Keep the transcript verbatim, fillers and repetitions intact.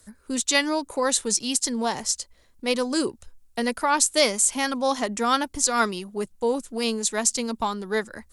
whose general course was east and west, made a loop, and across this Hannibal had drawn up his army with both wings resting upon the river.